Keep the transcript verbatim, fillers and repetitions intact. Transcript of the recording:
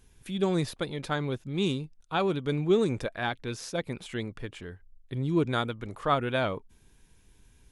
If you'd only spent your time with me, I would have been willing to act as second-string pitcher, and you would not have been crowded out.